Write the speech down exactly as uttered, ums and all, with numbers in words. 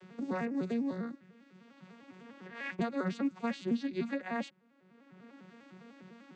right where they were. Now there are some questions that you could ask.